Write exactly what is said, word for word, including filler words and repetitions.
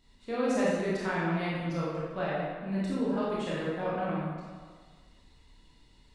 She always has a good time when Anne comes over to play, and the two will help each other without knowing it.